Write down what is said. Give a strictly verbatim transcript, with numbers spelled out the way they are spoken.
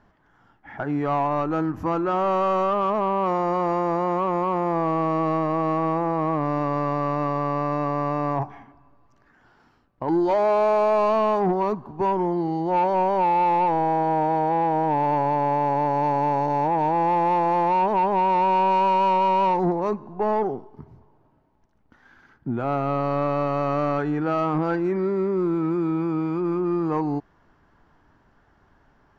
حي على الفلاح. الله أكبر الله أكبر. لا إله إلا